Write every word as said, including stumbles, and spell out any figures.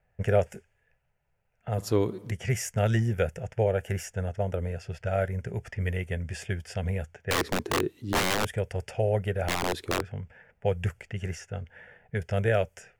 Att, alltså det kristna livet, att vara kristen, att vandra med Jesus, det är inte upp till min egen beslutsamhet. Det är liksom inte, nu ska jag ta tag i det här, nu ska jag liksom vara duktig kristen. Utan det är att